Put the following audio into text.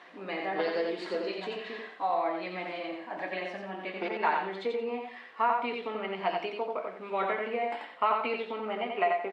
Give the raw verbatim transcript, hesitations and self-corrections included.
मैदा मैदा use कर लीजिए। और ये मैंने अदरक लहसुन वन टेबल स्पून लाल मिर्ची ली है, हाफ टी स्पून मैंने हल्दी को पाउडर लिया है, हाफ टी स्पून मैंने ब्लैक